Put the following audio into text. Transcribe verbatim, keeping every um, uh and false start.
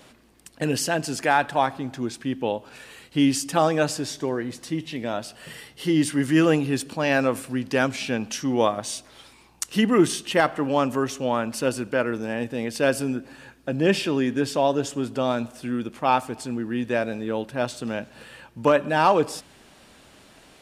In a sense, is God talking to his people. He's telling us his story. He's teaching us. He's revealing his plan of redemption to us. Hebrews chapter one, verse one says it better than anything. It says, in the, initially, this all this was done through the prophets, and we read that in the Old Testament. But now it's